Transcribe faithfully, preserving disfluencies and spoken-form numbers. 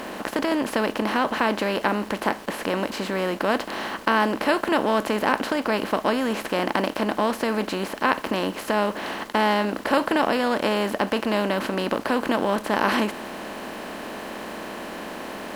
antioxidant, so it can help hydrate and protect the skin, which is really good. And coconut water is actually great for oily skin, and it can also reduce acne. So um, coconut oil is a big no-no for me, but coconut water I